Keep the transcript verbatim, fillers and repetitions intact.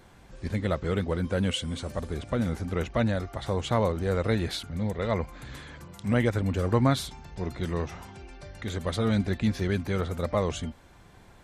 Dicen que la peor en cuarenta años en esa parte de España, en el centro de España, el pasado sábado, el Día de Reyes. Menudo regalo. No hay que hacer muchas bromas, porque los que se pasaron entre quince y veinte horas atrapados sin